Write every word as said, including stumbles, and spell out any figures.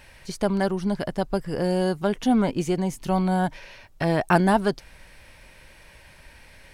Gdzieś tam na różnych etapach e, walczymy i z jednej strony, e, a nawet